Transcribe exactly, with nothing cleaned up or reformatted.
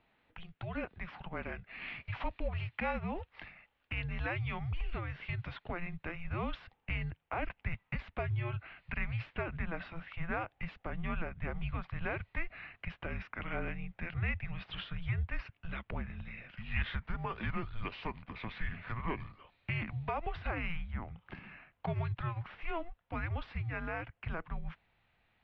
pintura de Zurbarán y fue publicado en el año mil novecientos cuarenta y dos en Arte Español, revista de la Sociedad Española de Amigos del Arte, que está descargada en internet y nuestros oyentes la pueden leer. Y ese tema era las santas, así en general. Eh, vamos a ello. Como introducción podemos señalar que la producción